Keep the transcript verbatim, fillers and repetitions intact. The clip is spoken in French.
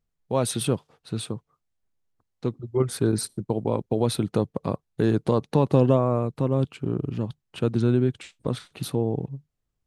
Ouais, c'est sûr, c'est sûr. Donc le goal, c'est c'est pour moi, pour moi c'est le top A. Et toi, toi, t'en as, t'en as, tu, genre, tu as des animés que tu penses qui sont.